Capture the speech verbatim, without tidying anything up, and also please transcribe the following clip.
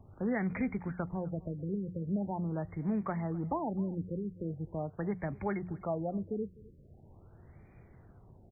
Az ilyen kritikusabb helyzetekben lehet ez magánéleti, munkahelyi, bármi, amikor ütézitalt, vagy éppen politikai, amikor